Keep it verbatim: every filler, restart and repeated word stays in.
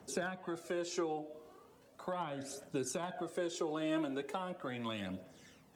sacrificial Christ, the sacrificial lamb and the conquering lamb.